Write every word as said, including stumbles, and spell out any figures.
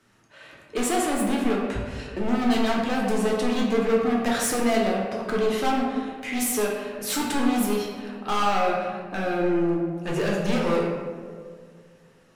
Et ça, ça se développe. Nous, on a mis en place des ateliers de développement personnel pour que les femmes puissent s'autoriser à, euh, à se dire